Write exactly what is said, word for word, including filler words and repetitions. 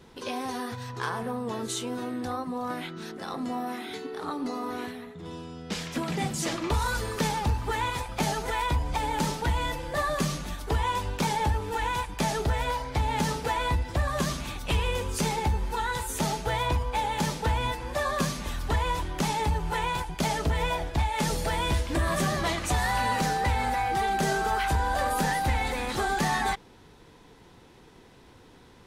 Yeah, I don't want you no more, no more, no more. 도대체 뭔데 왜, 왜, 왜 너, 왜, 왜, 왜, 왜 너 이제 와서 왜, 왜 너, 왜, 왜, 왜, 왜 너 정말 처음에 날 두고 웃을 때보다